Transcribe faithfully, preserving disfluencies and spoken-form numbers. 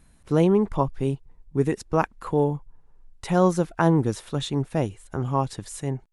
Flaming poppy, with its black core, tells of anger's flushing faith and heart of sin.